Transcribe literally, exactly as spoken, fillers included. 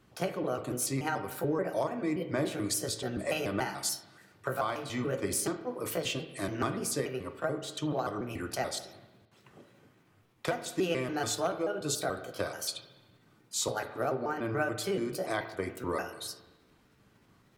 Take a look and see how the Ford Automated Measuring System A M S provides you with a simple, efficient, and money-saving approach to water meter testing. Touch the A M S logo to start the test. Select row one and row two to activate the rows.